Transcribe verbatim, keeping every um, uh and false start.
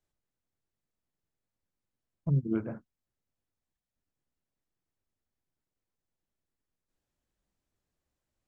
الحمد لله.